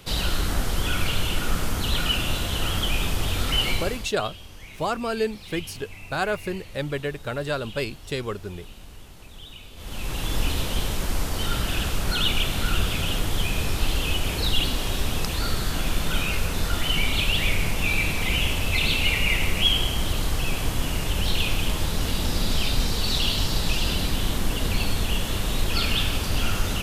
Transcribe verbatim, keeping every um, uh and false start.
పరీక్ష formalin fixed paraffin embedded కణజాలంపై చేయబడుతుంది.